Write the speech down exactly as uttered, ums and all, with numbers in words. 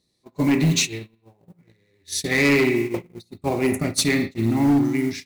come dicevo, se questi poveri pazienti non riuscissero